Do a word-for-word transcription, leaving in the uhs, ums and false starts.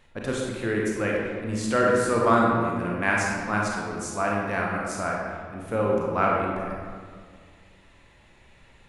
I touched the curate's leg, and he started so violently that a massive plaster went sliding down outside and fell with a loud impact.